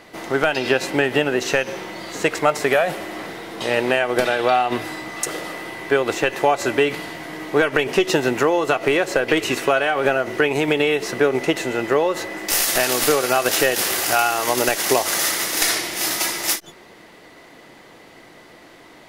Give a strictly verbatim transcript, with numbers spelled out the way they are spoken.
We've only just moved into this shed six months ago, and now we're going to um, build the shed twice as big. We're going to bring kitchens and drawers up here, so Beachy's flat out. We're going to bring him in here to building kitchens and drawers, and we'll build another shed um, on the next block.